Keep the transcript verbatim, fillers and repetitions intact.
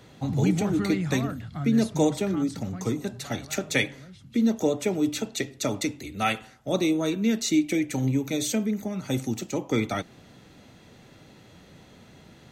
特朗普將決定邊一個將會同佢一齊出席，邊一個將會出席就職典禮。我哋為呢一次最重要嘅雙邊關係付出咗巨大。